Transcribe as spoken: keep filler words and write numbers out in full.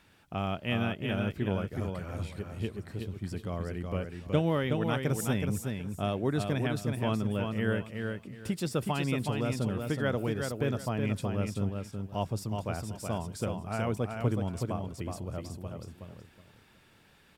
Uh, and, uh, you know, and people are like, oh, gosh, you're getting hit with Christmas music already. But don't worry, we're not going to sing. Uh, we're just going to have some fun and let Eric teach us a financial lesson or figure out a way to spin a financial lesson off of some classic songs. So I always like to put him on the spot with these, so we'll have some fun with it.